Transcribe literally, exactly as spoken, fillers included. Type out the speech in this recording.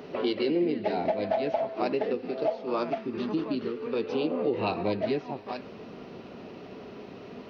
Querendo me dar, vadia safada, então fica suave que o indivíduo pode empurrar, vadia safada.